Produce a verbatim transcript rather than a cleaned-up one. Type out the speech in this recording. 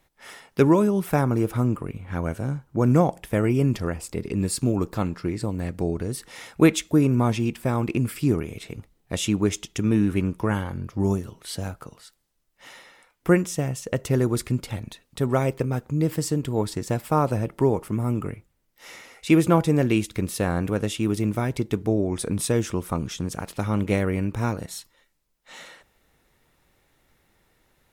The royal family of Hungary, however, were not very interested in the smaller countries on their borders, which Queen Majid found infuriating, as she wished to move in grand royal circles. Princess Attila was content to ride the magnificent horses her father had brought from Hungary. She was not in the least concerned whether she was invited to balls and social functions at the Hungarian palace.